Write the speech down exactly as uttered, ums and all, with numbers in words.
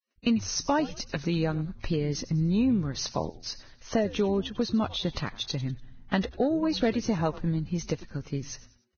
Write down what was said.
In spite of the young peer's numerous faults, Sir George was much attached to him, and always ready to help him in his difficulties.